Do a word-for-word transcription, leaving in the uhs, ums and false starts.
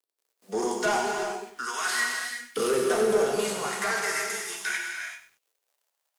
brutal, lo hacen retando al mismo alcalde de Cúcuta.